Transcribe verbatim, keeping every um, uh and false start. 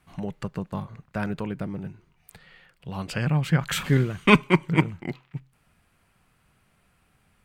mutta tota, tämä nyt oli tämmöinen lanseerausjakso. Kyllä, kyllä.